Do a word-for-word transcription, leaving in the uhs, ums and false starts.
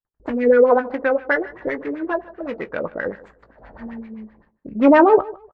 And then I want to go first, or do you want to go first? You know what?